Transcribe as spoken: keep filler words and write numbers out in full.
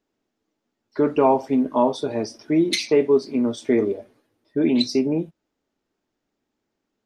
Godolphin also has three stables in Australia, two in Sydney